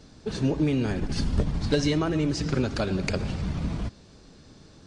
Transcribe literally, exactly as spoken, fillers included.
ሙእሚን ነው አይሉት። ስለዚህ የማንን የምስክርነት ቃል እንቀበል?